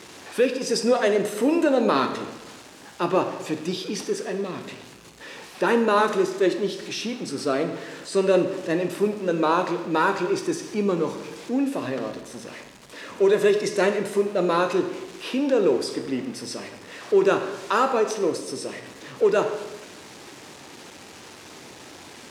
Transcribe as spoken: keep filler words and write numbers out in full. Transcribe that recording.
Vielleicht ist es nur ein empfundener Makel, aber für dich ist es ein Makel. Dein Makel ist vielleicht nicht geschieden zu sein, sondern dein empfundener Makel, Makel ist es, immer noch unverheiratet zu sein. Oder vielleicht ist dein empfundener Makel, kinderlos geblieben zu sein. Oder arbeitslos zu sein. Oder